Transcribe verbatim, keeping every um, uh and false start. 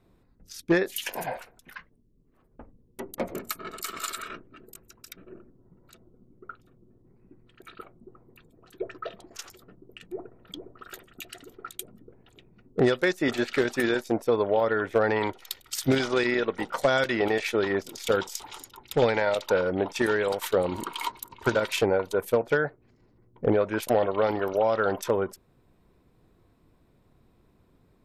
spit. And you'll basically just go through this until the water is running smoothly. It'll be cloudy initially as it starts pulling out the material from production of the filter. And you'll just want to run your water until it's